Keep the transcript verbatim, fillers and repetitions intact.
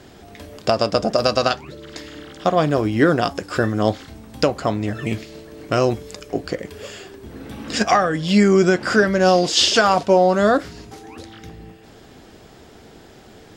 Dot, dot, dot, dot, dot, dot, dot. How do I know you're not the criminal? Don't come near me. Well, okay. Are you the criminal shop owner?